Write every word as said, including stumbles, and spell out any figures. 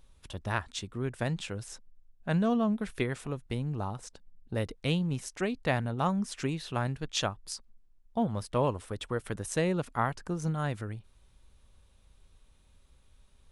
After that she grew adventurous, and no longer fearful of being lost, led Amy straight down a long street lined with shops, almost all of which were for the sale of articles in ivory.